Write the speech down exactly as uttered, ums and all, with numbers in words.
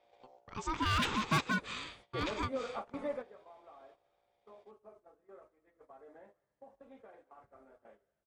नजरिए और अकीदे का जब मामला है तो उस वक्त नजरिए और अकीदे के बारे में पुख्तगी का इजहार करना चाहिए।